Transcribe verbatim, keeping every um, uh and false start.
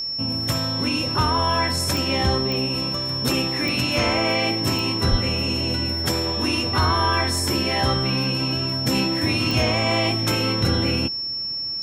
We are C L B. We create, we believe. We are C L B. We create, we believe.